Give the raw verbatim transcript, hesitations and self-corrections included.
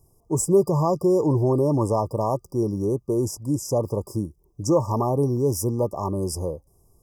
اس نے کہا کہ انہوں نے مذاکرات کے لیے پیشگی شرط رکھی جو ہمارے لیے ذلت آمیز ہے۔